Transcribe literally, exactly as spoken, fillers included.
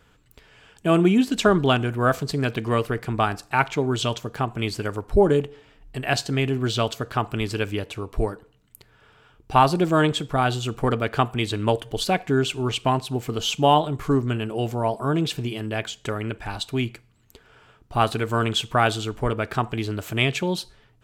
Now, when we use the term blended, we're referencing that the growth rate combines actual results for companies that have reported and estimated results for companies that have yet to report. Positive earnings surprises reported by companies in multiple sectors were responsible for the small improvement in overall earnings for the index during the past week. Positive earnings surprises reported by companies in the financials